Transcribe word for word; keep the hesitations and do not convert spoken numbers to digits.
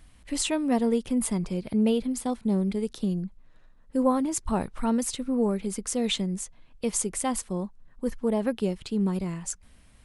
Tristram readily consented and made himself known to the king, who on his part promised to reward his exertions, if successful, with whatever gift he might ask.